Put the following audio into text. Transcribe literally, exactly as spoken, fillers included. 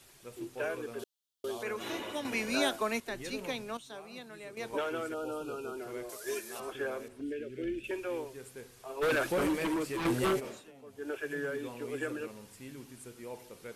Pero usted convivía con esta chica y no sabía, no le había contado. No, no, no, no, no, no, no, no. O sea, me lo fue diciendo ahora, porque no se le había dicho. O sea, me lo...